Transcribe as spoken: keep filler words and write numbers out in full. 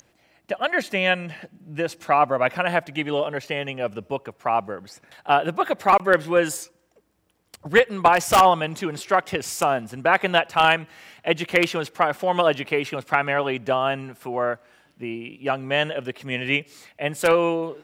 To understand this proverb, I kind of have to give you a little understanding of the book of Proverbs. Uh, the book of Proverbs was written by Solomon to instruct his sons. And back in that time, education was formal education was primarily done for the young men of the community. And so